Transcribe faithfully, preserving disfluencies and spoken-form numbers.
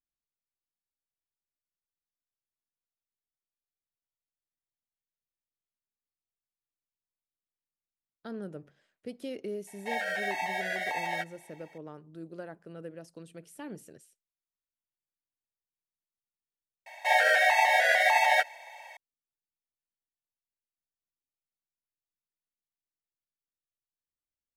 Anladım. Peki e, size bu, bugün burada olmanıza sebep olan duygular hakkında da biraz konuşmak ister misiniz?